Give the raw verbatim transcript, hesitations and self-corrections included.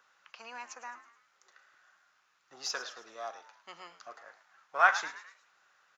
Can you answer that? And you said it's for the attic. Mm-hmm. Okay. Well, actually,